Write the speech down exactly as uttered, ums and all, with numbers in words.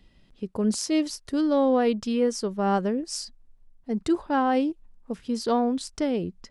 He conceives too low ideas of others, and too high of his own state.